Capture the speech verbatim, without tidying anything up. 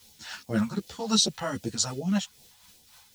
All right, I'm going to pull this apart because I want to